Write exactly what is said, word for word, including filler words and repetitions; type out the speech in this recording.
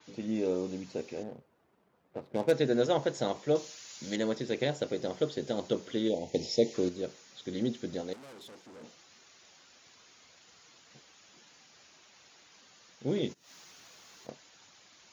Je t'ai dit euh, au début de sa carrière. Parce qu'en fait, Eden Hazard, en fait, c'est un flop, mais la moitié de sa carrière, ça n'a pas été un flop, c'était un top player. En fait, c'est ça qu'il faut se dire. Parce que limite, tu peux te dire Neymar, ils sont fous, hein. Oui,